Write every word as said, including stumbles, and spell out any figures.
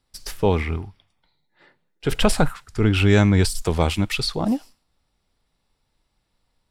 stworzył. Czy w czasach, w których żyjemy, jest to ważne przesłanie?